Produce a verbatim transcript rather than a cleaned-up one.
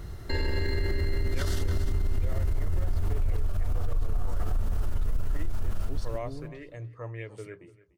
Porosity and permeability.